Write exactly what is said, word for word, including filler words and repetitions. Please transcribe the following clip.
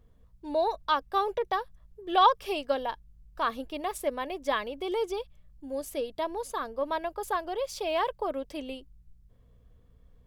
ମୋ ଆକାଉଣ୍ଟଟା ବ୍ଲକ୍ ହେଇଗଲା କାହିଁକିନା ସେମାନେ ଜାଣିଦେଲେ ଯେ ମୁଁ ସେଇଟା ମୋ ସାଙ୍ଗମାନଙ୍କ ସାଙ୍ଗରେ ଶେୟାର୍ କରୁଥିଲି ।